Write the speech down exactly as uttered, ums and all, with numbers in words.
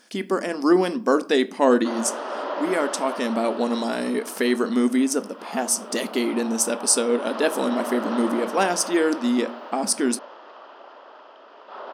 Keeper and Ruin Birthday Parties. We are talking about one of my favorite movies of the past decade in this episode. Uh, definitely my favorite movie of last year, the Oscars